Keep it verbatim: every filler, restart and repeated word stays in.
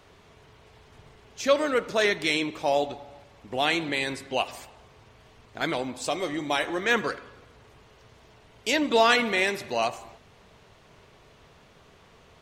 Children would play a game called Blind Man's Bluff. I know some of you might remember it. In Blind Man's Bluff,